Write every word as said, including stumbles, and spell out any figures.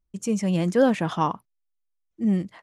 进行研究的时候。嗯，